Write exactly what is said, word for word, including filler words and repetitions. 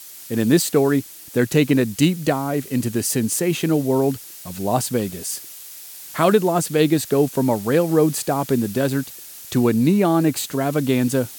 And in this story, they're taking a deep dive into the sensational world of Las Vegas. How did Las Vegas go from a railroad stop in the desert to a neon extravaganza